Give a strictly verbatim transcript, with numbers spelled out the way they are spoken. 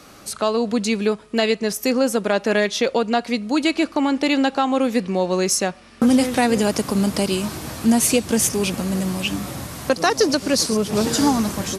Скали у будівлю, навіть не встигли забрати речі, однак від будь-яких коментарів на камеру відмовилися. Ми не вправі давати коментарі, у нас є прес-служба, ми не можемо. Звертайтесь до прес-служби. Чому ви не хочете?